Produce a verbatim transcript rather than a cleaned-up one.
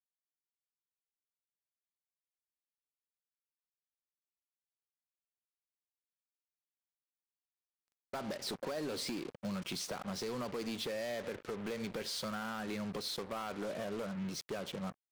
Vabbè, su quello sì, uno ci sta, ma se uno poi dice eh, per problemi personali non posso farlo, eh, allora mi dispiace, ma